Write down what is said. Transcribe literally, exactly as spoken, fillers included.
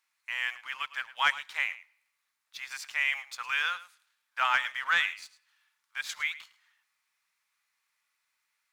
and we looked at why he came. Jesus came to live, die, and be raised. This week,